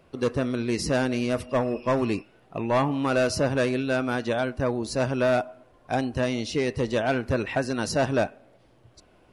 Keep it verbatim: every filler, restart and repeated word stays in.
عقدة من لساني يفقه قولي. اللهم لا سهل إلا ما جعلته سهلا، أنت إن شئت جعلت الحزن سهلا.